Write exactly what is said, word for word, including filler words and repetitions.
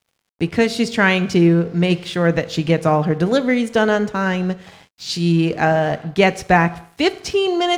because she's trying to make sure that she gets all her deliveries done on time, she uh, gets back fifteen minutes